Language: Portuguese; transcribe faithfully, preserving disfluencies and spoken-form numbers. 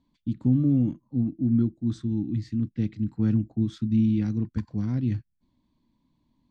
E como o, o meu curso, o ensino técnico, era um curso de agropecuária,